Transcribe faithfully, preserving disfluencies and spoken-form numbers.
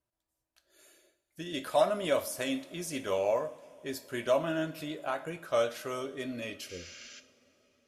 The economy of Saint Isidore is predominantly agricultural in nature.